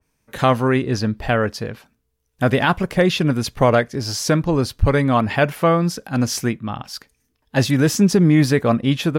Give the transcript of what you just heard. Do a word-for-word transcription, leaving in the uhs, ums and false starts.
Recovery is imperative. Now, the application of this product is as simple as putting on headphones and a sleep mask. As you listen to music on each of the